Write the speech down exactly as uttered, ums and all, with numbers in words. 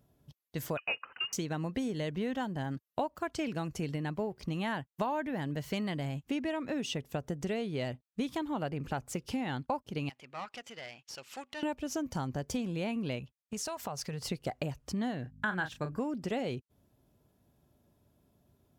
Du får exklusiva mobilerbjudanden och har tillgång till dina bokningar var du än befinner dig. Vi ber om ursäkt för att det dröjer. Vi kan hålla din plats i kön och ringa tillbaka till dig så fort en representant är tillgänglig. I så fall ska du trycka ett nu, annars var god dröj.